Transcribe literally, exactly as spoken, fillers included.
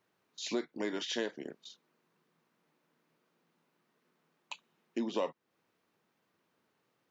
Slick made us champions. He was our